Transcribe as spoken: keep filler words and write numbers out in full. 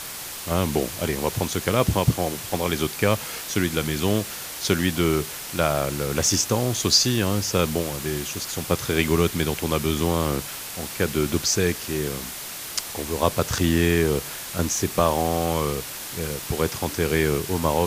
Hein, bon, allez, on va prendre ce cas-là, après, après on prendra les autres cas, celui de la maison, celui de la, l'assistance aussi, hein, ça, bon, des choses qui ne sont pas très rigolotes, mais dont on a besoin euh, en cas de, d'obsèques et euh, qu'on veut rapatrier euh, un de ses parents euh, euh, pour être enterré euh, au Maroc.